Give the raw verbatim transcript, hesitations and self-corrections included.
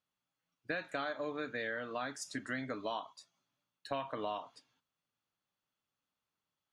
That guy over there likes to drink a lot, talk a lot.